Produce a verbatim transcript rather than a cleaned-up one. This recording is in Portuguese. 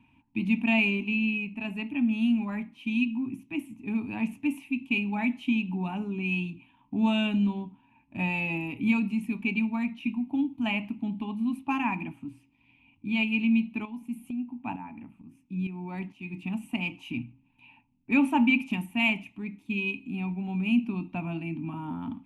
Pedi para ele trazer para mim o artigo, especi- eu especifiquei o artigo, a lei, o ano, é, e eu disse que eu queria o artigo completo com todos os parágrafos. E aí ele me trouxe cinco parágrafos e o artigo tinha sete. Eu sabia que tinha sete porque em algum momento eu estava lendo uma,